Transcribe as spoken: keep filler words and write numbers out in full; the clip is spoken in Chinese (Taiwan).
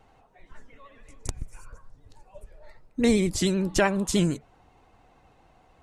历经将近